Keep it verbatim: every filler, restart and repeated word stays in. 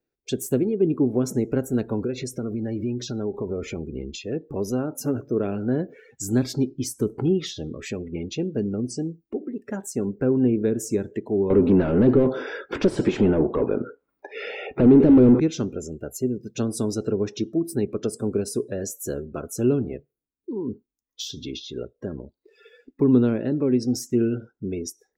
Przedstawienie wyników własnej pracy na kongresie stanowi największe naukowe osiągnięcie, poza, co naturalne, znacznie istotniejszym osiągnięciem będącym publikacją pełnej wersji artykułu oryginalnego w czasopiśmie naukowym. Pamiętam moją pierwszą prezentację dotyczącą zatorowości płucnej podczas kongresu E S C w Barcelonie. Hmm, trzydzieści lat temu. Pulmonary embolism still missed